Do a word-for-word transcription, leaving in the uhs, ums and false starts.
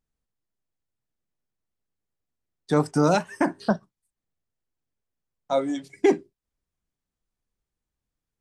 شفته ده؟ حبيبي.